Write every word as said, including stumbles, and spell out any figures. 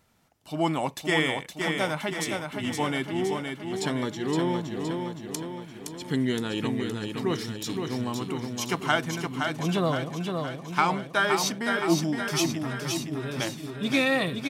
법원은 어떻게, 어떻게 판단을 할지 이번에도, 이번에도 마찬가지로, 마찬가지로 집행유예나 이런 거나 이런 풀어줄지 이런 거 한번 또 지켜봐야 되는 게 언제 나와요? 언제 나와요? 다음 달 십일 오후 두 시 두 시. 네. 이게 이게